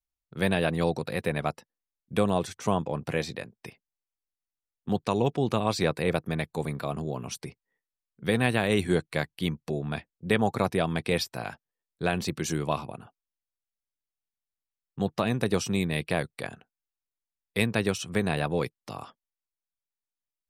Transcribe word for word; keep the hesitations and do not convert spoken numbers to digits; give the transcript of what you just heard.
Venäjän joukot etenevät, Donald Trump on presidentti. Mutta lopulta asiat eivät mene kovinkaan huonosti. Venäjä ei hyökkää kimppuumme, demokratiamme kestää, länsi pysyy vahvana. Mutta entä jos niin ei käykään? Entä jos Venäjä voittaa?